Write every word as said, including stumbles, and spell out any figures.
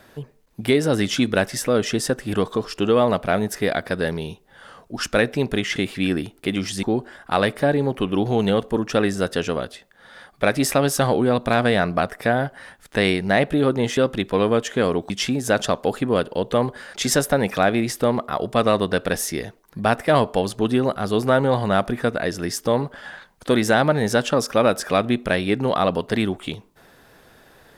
Gejza Ziči v Bratislave v šesťdesiatych rokoch študoval na právnickej akadémii. Už predtým prišli chvíli, keď už ziku a lekári mu tú druhú neodporúčali zaťažovať. V Bratislave sa ho ujal práve Jan Batka, v tej najpríhodnejšej pri poľovačke o rukiči začal pochybovať o tom, či sa stane klavíristom a upadal do depresie. Batka ho povzbudil a zoznámil ho napríklad aj s Listom, ktorý zámerne začal skladať skladby pre jednu alebo tri ruky.